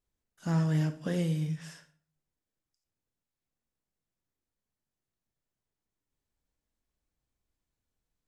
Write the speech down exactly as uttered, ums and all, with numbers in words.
A ver, pues.